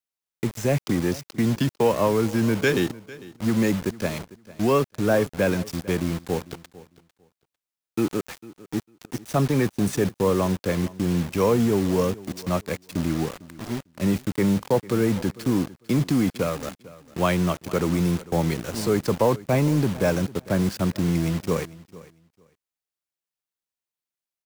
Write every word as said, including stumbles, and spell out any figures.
Exactly, there's twenty-four hours in a day. You make the time. Work-life balance is very important. It's something that's been said for a long time. If you enjoy your work, it's not actually work. Mm-hmm. And if you can incorporate the two into each other, why not? You've got a winning formula. Mm-hmm. So it's about finding the balance, but finding something you enjoy.